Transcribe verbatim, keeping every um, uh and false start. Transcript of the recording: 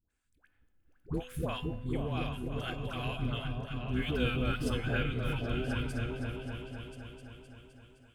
Hvorfor Joar drepte Abner, udøve som hevn for Moses.